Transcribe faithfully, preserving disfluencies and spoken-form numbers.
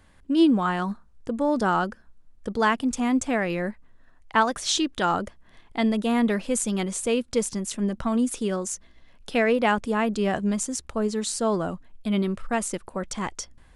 Meanwhile, the bulldog, the black and tan terrier, Alec's sheepdog, and the gander hissing at a safe distance from the pony's heels carried out the idea of Missus Poyser's solo in an impressive quartet.